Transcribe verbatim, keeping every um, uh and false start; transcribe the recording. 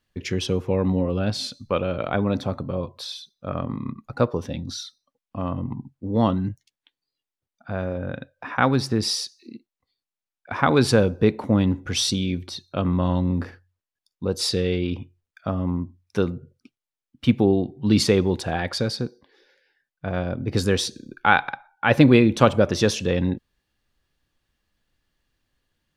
picture so far, more or less. But uh, I want to talk about um, a couple of things. Um, one, uh, how is this? How is uh, Bitcoin perceived among, let's say, um, the people least able to access it? Uh, because there's, I, I think we talked about this yesterday, and